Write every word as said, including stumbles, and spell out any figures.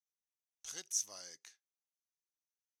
Pritzwalk